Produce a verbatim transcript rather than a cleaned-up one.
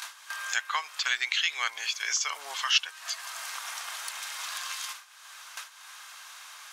Der kommt, den kriegen wir nicht. Der ist da irgendwo versteckt.